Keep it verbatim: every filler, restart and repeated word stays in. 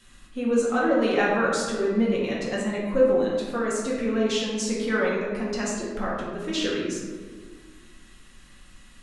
He was utterly averse to admitting it as an equivalent for a stipulation securing the contested part of the fisheries.